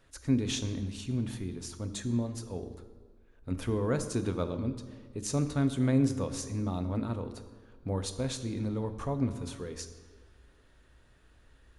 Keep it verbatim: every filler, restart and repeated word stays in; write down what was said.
its condition in the human fetus when two months old, and through arrested development, it sometimes remains thus in man when adult, more especially in the lower Prognathes race.